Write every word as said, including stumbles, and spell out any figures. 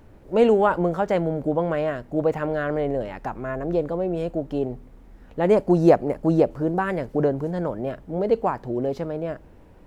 ไม่รู้ว่ามึงเข้าใจมุมกูบ้างไหมอ่ะกูไปทำงานมาเหนื่อยอ่ะกลับมาน้ำเย็นก็ไม่มีให้กูกินแล้วเนี่ยกูเหยียบเนี่ยกูเหยียบพื้นบ้านอย่างกูเดินพื้นถนนเนี่ยมึงไม่ได้กวาดถูเลยใช่ไหมเนี่ย